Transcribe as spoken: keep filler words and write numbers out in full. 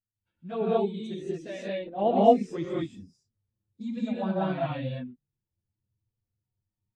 No, no, to, to say all these equations, even the one line I am,